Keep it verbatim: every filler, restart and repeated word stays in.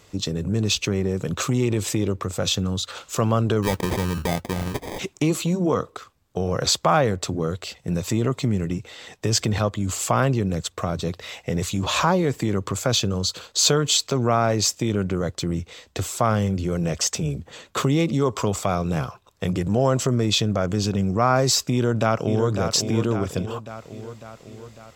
and administrative and creative theater professionals from underrepresented backgrounds. If you work or aspire to work in the theater community, this can help you find your next project. And if you hire theater professionals, search the Rise Theater Directory to find your next team. Create your profile now and get more information by visiting rise theater dot org. That's theater with an